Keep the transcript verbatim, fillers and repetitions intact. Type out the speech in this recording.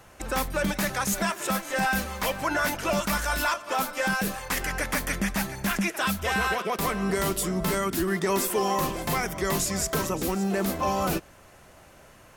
Let me take a snapshot, girl. Open and close like a laptop, girl. Cock it up, girl. One girl, two girl, three girls, four, five girls, six girls, I want them all.